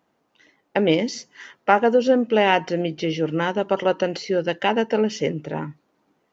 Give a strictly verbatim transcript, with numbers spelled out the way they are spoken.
A més, paga dos empleats a mitja jornada per l'atenció de cada telecentre.